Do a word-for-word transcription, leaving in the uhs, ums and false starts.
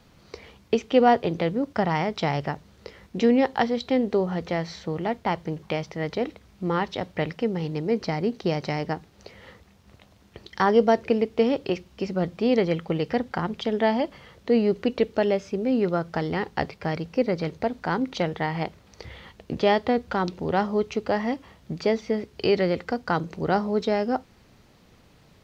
इसके बाद इंटरव्यू कराया जाएगा। जूनियर असिस्टेंट दो हज़ार सोलह टाइपिंग टेस्ट रिजल्ट मार्च अप्रैल के महीने में जारी किया जाएगा। आगे बात कर लेते हैं इस किस भर्ती रिजल्ट को लेकर काम चल रहा है। तो यूपी ट्रिपल एस सी में युवा कल्याण अधिकारी के रिजल्ट पर काम चल रहा है। ज़्यादातर काम पूरा हो चुका है, जल्द से ये रिजल्ट का काम पूरा हो जाएगा